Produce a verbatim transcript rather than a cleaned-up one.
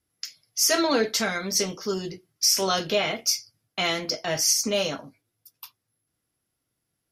Similar terms include "slugette" and a "snail".